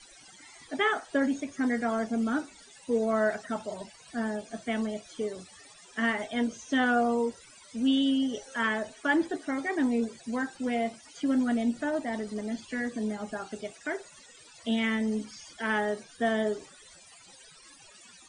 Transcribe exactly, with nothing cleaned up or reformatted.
about thirty-six hundred dollars a month for a couple, uh, a family of two. Uh, and so we uh, fund the program, and we work with two in one Info that administers and mails out the gift cards. And uh, the